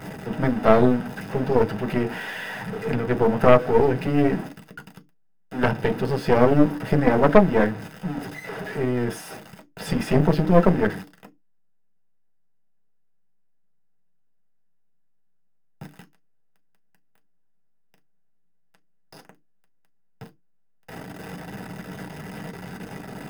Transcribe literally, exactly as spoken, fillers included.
mental con todo esto, porque en lo que podemos estar de acuerdo es que el aspecto social general va a cambiar. Es, sí, cien por ciento va a cambiar.